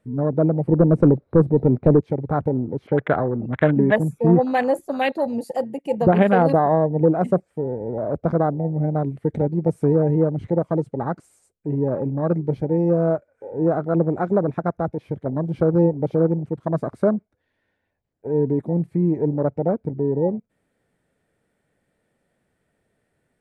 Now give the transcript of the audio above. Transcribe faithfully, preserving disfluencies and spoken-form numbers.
ان هو ده اللي المفروض الناس اللي بتظبط الكالتشر بتاعت الشركه او المكان اللي بيكون بس فيه. هم ناس سمعتهم مش قد كده ده هنا بيخلوا. ده آه، للاسف آه، اتخذ عنهم هنا الفكره دي، بس هي هي مش كده خالص، بالعكس هي الموارد البشريه هي اغلب الاغلب الحاجه بتاعت الشركه. الموارد البشريه البشريه دي المفروض خمس اقسام. آه، بيكون في المرتبات البيرول،